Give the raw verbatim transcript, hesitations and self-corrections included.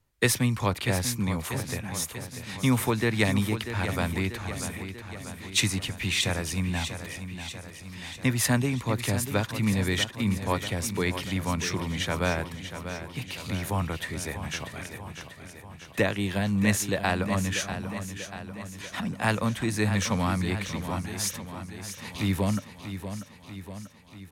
اسم این پادکست نیوفولدر است. نیوفولدر یعنی یک پرونده تازه، چیزی که پیشتر از این نبوده. نویسنده این پادکست وقتی می نوشت این پادکست با یک لیوان شروع می شود، یک لیوان را توی ذهنش آورده. دقیقاً مثل الان شما. همین الان توی ذهن شما هم یک لیوان است. لیوان